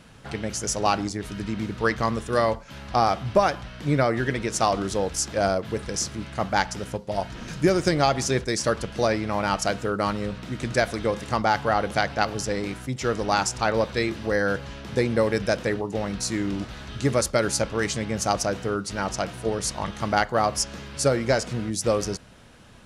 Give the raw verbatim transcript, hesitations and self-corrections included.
It makes this a lot easier for the D B to break on the throw. Uh, but, you know, you're going to get solid results uh, with this if you come back to the football. The other thing, obviously, if they start to play, you know, an outside third on you, you can definitely go with the comeback route. In fact, that was a feature of the last title update where they noted that they were going to give us better separation against outside thirds and outside force on comeback routes. So you guys can use those as